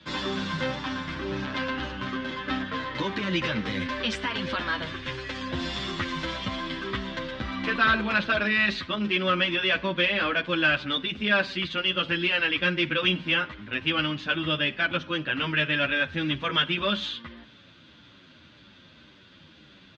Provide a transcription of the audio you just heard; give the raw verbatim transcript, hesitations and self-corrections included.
COPE Alicante. Estar informado. ¿Qué tal? Buenas tardes. Continúa Mediodía COPE, ahora con las noticias y sonidos del día en Alicante y provincia. Reciban un saludo de Carlos Cuenca en nombre de la redacción de informativos.